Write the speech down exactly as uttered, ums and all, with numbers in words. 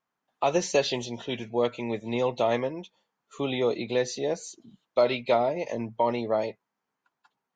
Other sessions included working with Neil Diamond, Julio Iglesias, Buddy Guy and Bonnie Raitt.